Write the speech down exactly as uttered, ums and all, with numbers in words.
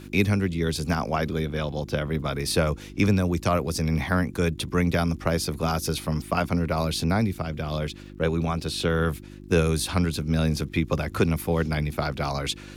eight hundred years is not widely available to everybody. So even though we thought it was an inherent good to bring down the price of glasses from five hundred dollars to ninety-five dollars, right, we want to serve those hundreds of millions of people that couldn't afford ninety-five dollars.